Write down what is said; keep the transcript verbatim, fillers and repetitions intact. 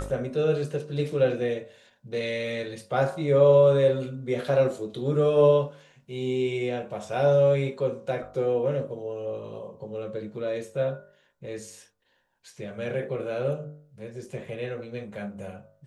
A mí todas estas películas de, del espacio, del viajar al futuro y al pasado y contacto, bueno, como, como la película esta, es, hostia, me he recordado, ¿ves? Este género a mí me encanta.